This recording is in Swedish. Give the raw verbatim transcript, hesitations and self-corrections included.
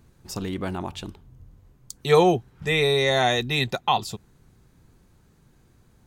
Saliba i den här matchen. Jo, det är, det är inte alls så.